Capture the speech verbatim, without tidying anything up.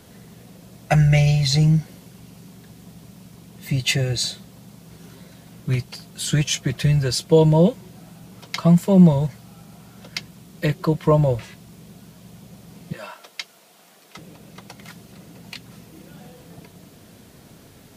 amazing features. We switch between the Sport mode, Comfort mode, Eco Pro mode. Yeah.